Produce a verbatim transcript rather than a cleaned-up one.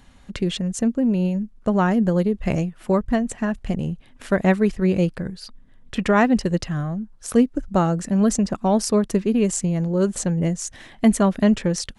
Constitution simply mean the liability to pay fourpence halfpenny for every three acres, to drive into the town, sleep with bugs, and listen to all sorts of idiocy and loathsomeness and self-interest